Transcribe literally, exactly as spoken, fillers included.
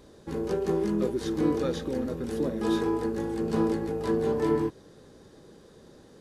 of a school bus going up in flames.